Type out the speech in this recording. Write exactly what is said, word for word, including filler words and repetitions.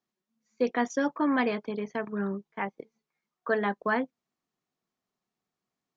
Se casó con María Teresa Brown Cases, con la cual